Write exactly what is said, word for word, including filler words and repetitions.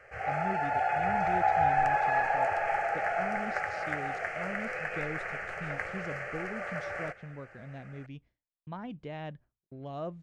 a movie that I M D A team watching it called the Ernest series. Ernest Goes to Camp. He's a bully construction worker in that movie. My dad loves